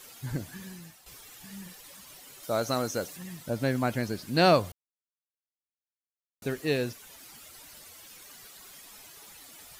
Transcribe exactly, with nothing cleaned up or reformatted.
So that's not what it says. That's maybe my translation. No. There is.